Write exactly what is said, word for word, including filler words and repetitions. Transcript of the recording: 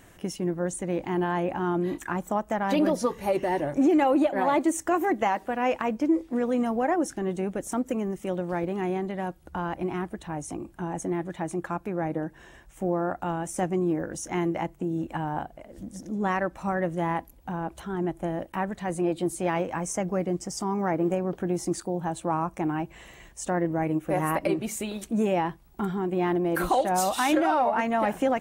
Syracuse University, and I um, I thought that I Jingles would, will pay better. You know, yeah. Right. Well, I discovered that, but I, I didn't really know what I was going to do. But something in the field of writing, I ended up uh, in advertising uh, as an advertising copywriter for uh, seven years, and at the uh, latter part of that uh, time at the advertising agency, I, I segued into songwriting. They were producing Schoolhouse Rock, and I started writing for That's that. That's the A B C. Yeah. Uh-huh, the animated Cult show. show. I know, I know. Yeah. I feel like